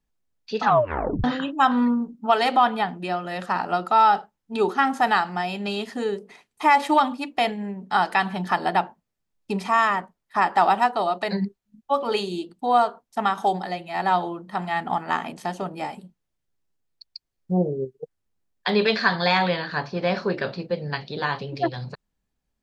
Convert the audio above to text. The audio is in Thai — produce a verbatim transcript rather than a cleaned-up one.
ที่ทำงานตอนนี้ทำวอลเลย์บอลอย่างเดียวเลยค่ะแล้วก็อยู่ข้างสนามไหมนี้คือแค่ช่วงที่เป็นเอ่อการแข่งขันระดับทีมชาติค่ะแต่ว่าถ้าเกิดว่าเป็นอืมพวกลีกพวกสมาคมอะไรเงี้ยเราทำงานออนไลน์ซะส่วนใหญ่โหอันนี้เป็นครั้งแรกเลยนะคะที่ได้คุยกับที่เป็นนักกีฬาจริงๆจัง